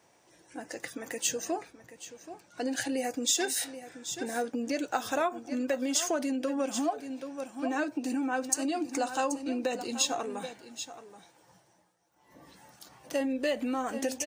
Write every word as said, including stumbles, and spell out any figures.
هكا كيف ما كتشوفوا غادي نخليها تنشف ونعاود ندير الاخرى. من بعد ما ينشفوا غادي ندورهم ونعاود ندهنهم عاوتاني ونتلاقاو من بعد ان شاء الله. حتى من بعد ما درت